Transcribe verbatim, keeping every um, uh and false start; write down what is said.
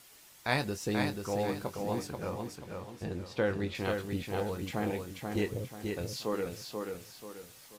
I had the same goal a couple months ago, and started reaching out to people and trying to get get a sort of sort of sort of